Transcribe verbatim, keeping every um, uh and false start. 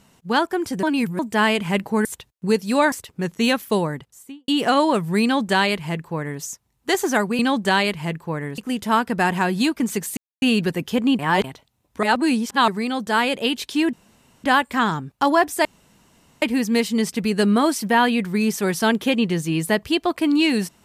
Welcome to the Renal Diet Headquarters with your host, Mathia Ford, C E O of Renal Diet Headquarters. This is our Renal Diet Headquarters weekly talk about how you can succeed with a kidney diet. renal diet h q dot com, a website whose mission is to be the most valued resource on kidney disease that people can use